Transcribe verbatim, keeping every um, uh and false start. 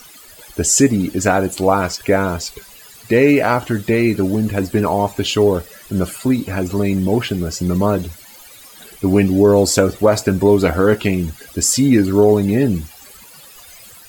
The city is at its last gasp. Day after day the wind has been off the shore, and the fleet has lain motionless in the mud. The wind whirls southwest and blows a hurricane. The sea is rolling in.